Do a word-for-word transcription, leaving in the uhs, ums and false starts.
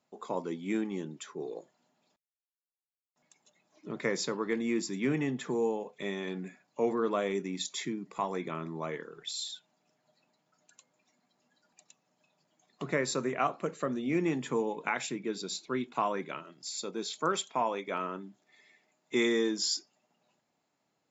called a union tool. Okay, so we're going to use the union tool and overlay these two polygon layers. Okay, so the output from the union tool actually gives us three polygons. So this first polygon is